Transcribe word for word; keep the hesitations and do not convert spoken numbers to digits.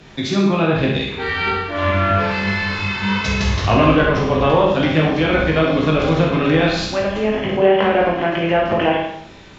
Conexión con la D G T. Hablamos ya con su portavoz, Alicia Gutiérrez. ¿Qué tal? ¿Cómo están las cosas? Buenos días. Buenos días. Se puede hablar con tranquilidad por las...